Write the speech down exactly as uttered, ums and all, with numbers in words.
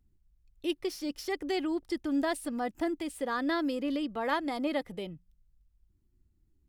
इक शिक्षक दे रूप च तुं'दा समर्थन ते सराह्ना मेरे लेई बड़ा मैह्ने रखदे न।